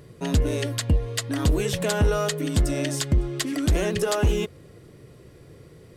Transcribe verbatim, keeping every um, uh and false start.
Now which kind love be this? You enter in.